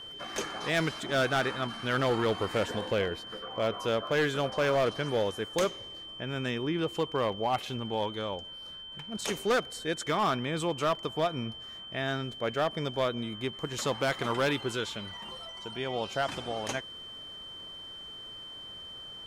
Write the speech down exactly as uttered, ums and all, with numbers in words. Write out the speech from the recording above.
amateur, uh, not um, there are no real professional players, but uh, players who don't play a lot of pinball is they flip, and then they leave the flipper up watching the ball go. Once you flipped, it's gone. May as well drop the button, and by dropping the button, you get put yourself back in a ready position to be able to trap the ball.